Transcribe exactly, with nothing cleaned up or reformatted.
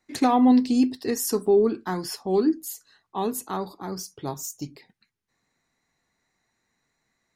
Klammern gibt es sowohl aus Holz als auch aus Plastik.